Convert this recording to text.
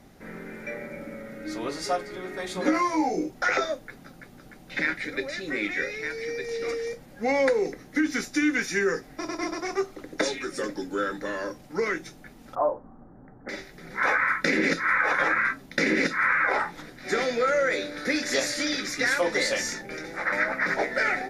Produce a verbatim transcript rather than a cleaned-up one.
So what does this have to do with facial hair? No! Capture the teenager. Capture the teenager. Whoa! Mister Steve is here! Oh, it's Uncle Grandpa. Right. Oh. Don't worry. Pizza yes, Steve's got this.